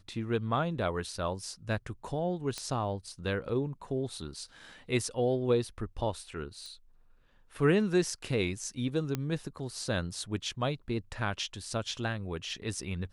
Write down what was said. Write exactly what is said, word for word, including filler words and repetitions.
to remind ourselves that to call results their own causes is always preposterous. For in this case, even the mythical sense which might be attached to such language is in